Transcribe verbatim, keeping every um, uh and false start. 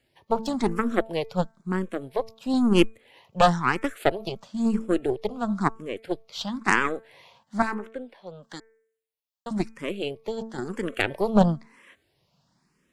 Một chương trình văn học nghệ thuật mang tầm vóc chuyên nghiệp, đòi hỏi tác phẩm dự thi hội đủ tính văn học nghệ thuật sáng tạo và một tinh thần tự trong việc thể hiện tư tưởng tình cảm của mình.